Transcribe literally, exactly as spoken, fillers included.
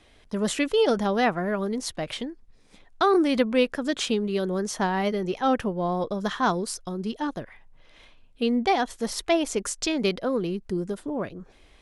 There was revealed, however, on inspection, only the brick of the chimney on one side and the outer wall of the house on the other. In depth the space extended only to the flooring.